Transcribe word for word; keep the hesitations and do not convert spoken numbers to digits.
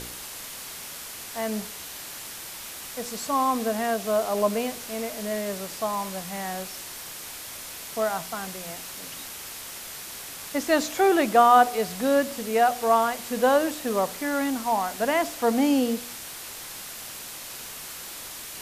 And it's a psalm that has a, a lament in it, and then it is a psalm that has where I find the answers. It says, truly God is good to the upright, to those who are pure in heart. But as for me,